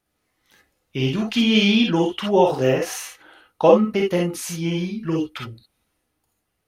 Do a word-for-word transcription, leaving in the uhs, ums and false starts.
Edukiei lotu ordez, konpetentziei lotu.